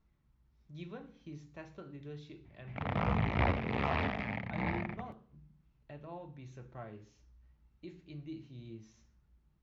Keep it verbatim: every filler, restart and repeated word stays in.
Given his tested leadership and political, I would not at all be surprised if indeed he is.